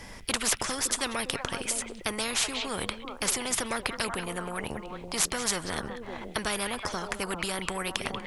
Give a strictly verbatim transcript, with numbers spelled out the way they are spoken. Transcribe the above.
It was close to the marketplace, and there she would, as soon as the market opened in the morning, dispose of them, and by nine o'clock they would be on board again.